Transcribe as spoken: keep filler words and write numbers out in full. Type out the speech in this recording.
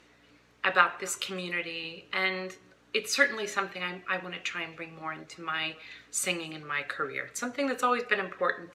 about this community, and it's certainly something I, I want to try and bring more into my singing and my career. It's something that's always been important